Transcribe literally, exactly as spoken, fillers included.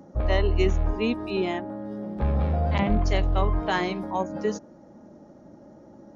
hotel is three p m and checkout time of this